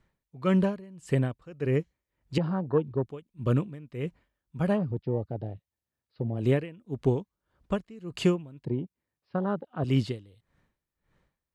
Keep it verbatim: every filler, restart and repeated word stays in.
ᱩᱜᱟᱱᱰᱟ ᱨᱮᱱ ᱥᱮᱱᱟ ᱯᱷᱟᱹᱫᱽ ᱨᱮ ᱡᱟᱦᱟᱸ ᱜᱚᱡ ᱜᱚᱯᱚᱡ ᱵᱟᱹᱱᱩᱜ ᱢᱮᱱᱛᱮ ᱵᱟᱰᱟᱭ ᱦᱚᱪᱚ ᱟᱠᱟᱫᱟᱭ ᱥᱳᱢᱟᱞᱤᱭᱟ ᱨᱮᱱ ᱩᱯᱚ ᱯᱨᱚᱛᱤᱨᱩᱠᱷᱤᱭᱟᱹ ᱢᱚᱱᱛᱨᱤ ᱥᱟᱞᱟᱫ ᱟᱞᱤ ᱡᱮᱞᱮ ᱾